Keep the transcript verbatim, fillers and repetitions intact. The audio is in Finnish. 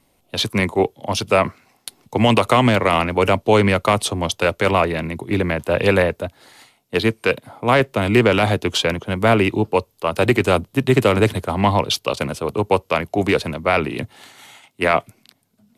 Ja sitten niin kuin on sitä, kun monta kameraa, niin voidaan poimia katsomosta ja pelaajien niin kuin ilmeitä ja eleitä. Ja sitten laittaa ne live-lähetykseen, niin kun ne väliin upottaa. Tämä digitaali, digitaalinen tekniikka mahdollistaa sen, että sä voit upottaa niin kuvia sinne väliin. Ja